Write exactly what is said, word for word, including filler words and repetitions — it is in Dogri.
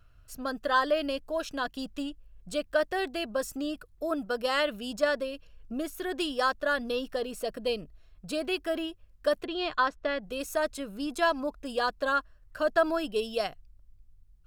मंत्रालय ने घोशना कीती जे कतर दे बसनीक हून बगैर वीजा दे मिस्र दी यात्रा नेईं करी सकदे न, जेह्‌दे करी कतरियें आस्तै देसा च वीजा मुक्त यात्रा खत्म होई गेई ऐ।